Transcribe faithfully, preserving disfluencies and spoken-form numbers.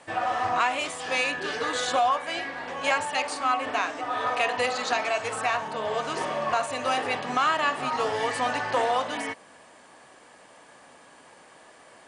a respeito do jovem e a sexualidade. Quero desde já agradecer a todos, está sendo um evento maravilhoso, onde todos